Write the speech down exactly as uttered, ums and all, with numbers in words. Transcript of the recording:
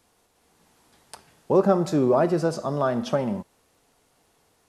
Welcome to I G S S Online Training.